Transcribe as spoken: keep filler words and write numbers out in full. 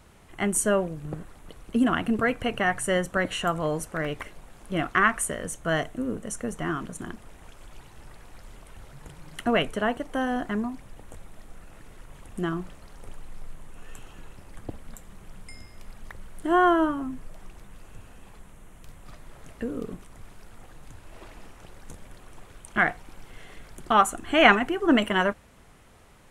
And so, you know, I can break pickaxes, break shovels, break, you know, axes, but, ooh, this goes down, doesn't it? Oh wait, did I get the emerald? No. Oh. Ooh. Alright. Awesome. Hey, I might be able to make another